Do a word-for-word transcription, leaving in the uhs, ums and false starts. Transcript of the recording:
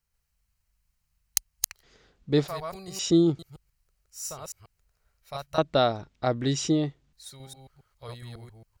Befamunisi fatata ablesiye